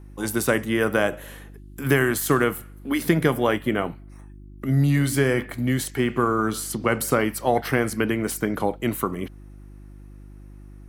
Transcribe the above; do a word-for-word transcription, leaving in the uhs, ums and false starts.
is this idea that there's sort of, we think of like, you know, music, newspapers, websites, all transmitting this thing called information.